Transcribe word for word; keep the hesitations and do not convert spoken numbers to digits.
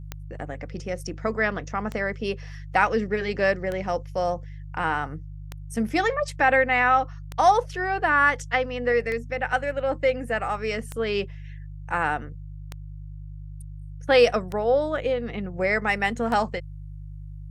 like a P T S D program, like trauma therapy. That was really good, really helpful. Um, so I'm feeling much better now. All through that, I mean, there, there's been other little things that obviously um, play a role in, in where my mental health is.